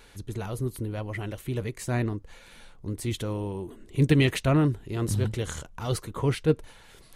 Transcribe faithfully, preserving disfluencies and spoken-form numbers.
ein bisschen ausnutzen, ich werde wahrscheinlich viel weg sein und, und sie ist da hinter mir gestanden, ich habe es mhm. wirklich ausgekostet